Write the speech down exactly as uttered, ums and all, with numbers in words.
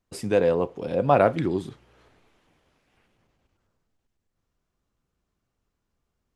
Cinderela, pô. É maravilhoso.